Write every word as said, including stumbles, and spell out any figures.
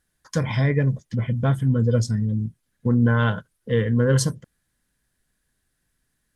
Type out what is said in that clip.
أكتر حاجة أنا كنت بحبها في المدرسة يعني كنا آه، المدرسة